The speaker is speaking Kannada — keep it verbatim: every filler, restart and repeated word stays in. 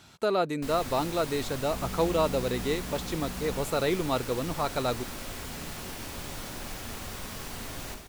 ಅಗರ್ತಲಾದಿಂದ ಬಾಂಗ್ಲಾದೇಶದ ಅಖೌರಾದವರೆಗೆ ಪಶ್ಚಿಮಕ್ಕೆ ಹೊಸ ರೈಲು ಮಾರ್ಗವನ್ನು ಹಾಕಲಾಗುತ್ತಿದೆ.